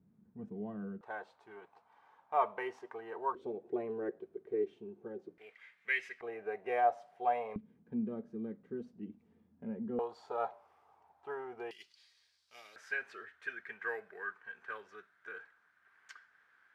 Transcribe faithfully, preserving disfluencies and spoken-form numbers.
with a wire attached to it. Uh, basically, it works on a flame rectification principle. Basically, the gas flame conducts electricity, and it goes uh, through the uh, sensor to the control board and tells it uh,